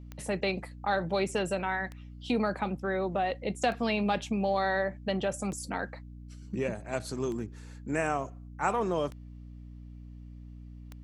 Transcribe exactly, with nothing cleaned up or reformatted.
I think our voices and our humor come through, but it's definitely much more than just some snark. Yeah, absolutely. Now, I don't know if